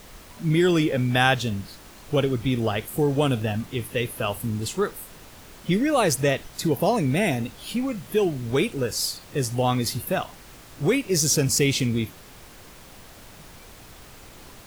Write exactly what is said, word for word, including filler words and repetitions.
merely imagined what it would be like for one of them if they fell from this roof. He realized that to a falling man, he would feel weightless as long as he fell. Weight is a sensation we've